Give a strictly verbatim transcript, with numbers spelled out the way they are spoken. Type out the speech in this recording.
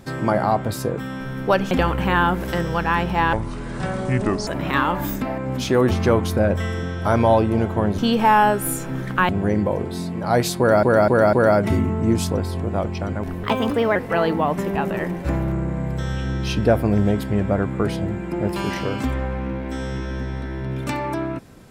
my opposite. What I don't have and what I have, he doesn't have. She always jokes that I'm all unicorns. He has I and rainbows. I swear, I, where, I, where, I, where I'd be useless without Jen. I think we work really well together. She definitely makes me a better person, that's for sure.